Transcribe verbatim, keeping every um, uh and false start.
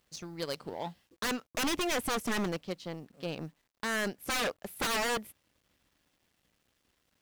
It's really cool. Um, anything that saves time in the kitchen game. Um, so salads.